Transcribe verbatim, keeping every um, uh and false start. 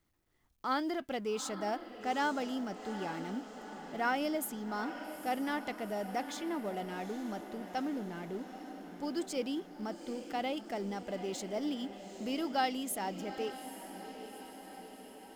ಆಂಧ್ರಪ್ರದೇಶದ ಕರಾವಳಿ ಮತ್ತು ಯಾಣಂ, ರಾಯಲಸೀಮಾ, ಕರ್ನಾಟಕದ ದಕ್ಷಿಣ ಒಳನಾಡು ಮತ್ತು ತಮಿಳುನಾಡು, ಪುದುಚೆರಿ ಮತ್ತು ಕರೈಕಲ್ನ ಪ್ರದೇಶದಲ್ಲಿ ಬಿರುಗಾಳಿ ಸಾಧ್ಯತೆ